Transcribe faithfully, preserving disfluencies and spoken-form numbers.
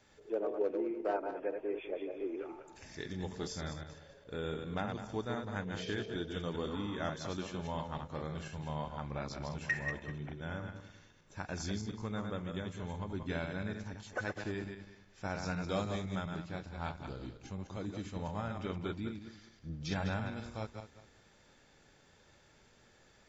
جناب عالی و ملت شریف ایران. خیلی مخلصم. من خودم همیشه به جناب عالی، امثال شما، همکاران شما، همرزمان شما رو که می‌بینم تعظیم میکنم و میگم شماها به گردن تک تک فرزندان این مملکت حق دارید، چون کاری که شماها انجام دادید جنم میخواد